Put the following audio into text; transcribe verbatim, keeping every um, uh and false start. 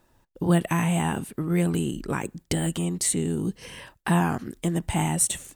what I have really like dug into um, in the past